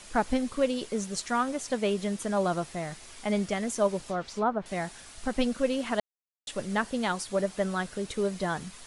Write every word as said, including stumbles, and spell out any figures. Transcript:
Propinquity is the strongest of agents in a love affair, and in Dennis Oglethorpe's love affair, propinquity had accomplished what nothing else would have been likely to have done.